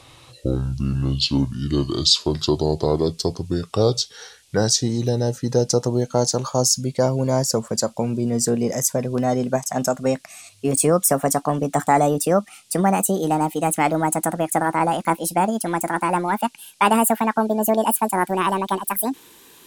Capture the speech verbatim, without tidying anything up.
قم بالنزول إلى الأسفل تضغط على التطبيقات. نأتي إلى نافذة التطبيقات الخاص بك. هنا سوف تقوم بنزول الأسفل هنا للبحث عن تطبيق يوتيوب. سوف تقوم بالضغط على يوتيوب، ثم نأتي إلى نافذة معلومات التطبيق، تضغط على إيقاف إجباري ثم تضغط على موافق. بعدها سوف نقوم بالنزول الأسفل، تضغطون على مكان التخزين.